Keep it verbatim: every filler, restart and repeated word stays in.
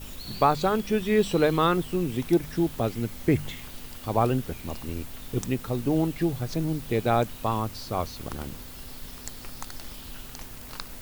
باسان چھُ زِ سلیمان سُنٛد ذِکر چھُ پزنہٕ پیٚٹھۍ حوالن پٮ۪ٹھ مبنی ابن خلدون چھُ ہسٮ۪ن ہُنٛد تعداد پانٛژھ ساس ونان۔